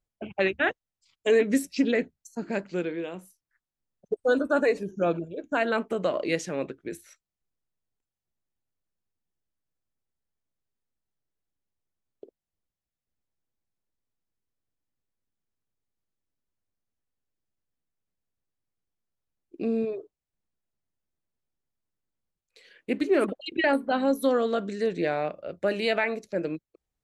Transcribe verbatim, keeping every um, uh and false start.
Her yer. Hani biz kirlettik sokakları biraz. Sonra zaten hiçbir problem yok. Tayland'da da yaşamadık biz. Hmm, ya bilmiyorum. Bali biraz daha zor olabilir ya. Bali'ye ben gitmedim.